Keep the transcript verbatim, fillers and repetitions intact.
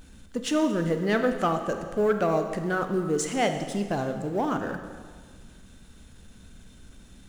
The children had never thought that the poor dog could not move his head to keep out of the water.